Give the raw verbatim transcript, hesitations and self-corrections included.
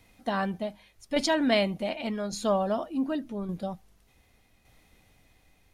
Specialmente, e non solo, in quel punto.